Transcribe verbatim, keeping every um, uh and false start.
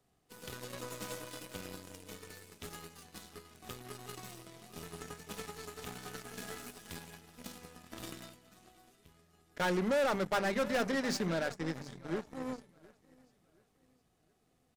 Καλημέρα με Παναγιώτη Αντρίδη σήμερα στη ρύθμιση του ήχου.